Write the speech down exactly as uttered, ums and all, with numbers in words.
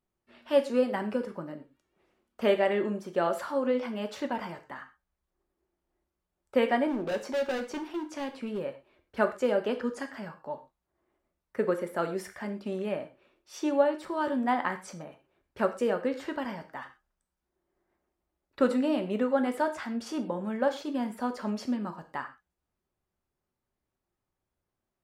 해주에 남겨두고는 대가를 움직여 서울을 향해 출발하였다. 대가는 며칠에 걸친 행차 뒤에 벽제역에 도착하였고 그곳에서 유숙한 뒤에 시월 초하룻날 아침에 벽제역을 출발하였다. 도중에 미륵원에서 잠시 머물러 쉬면서 점심을 먹었다.